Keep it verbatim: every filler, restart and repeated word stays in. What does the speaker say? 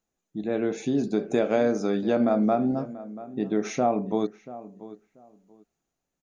Il est le fils de Thérèse Yamaman et de Charles Bose.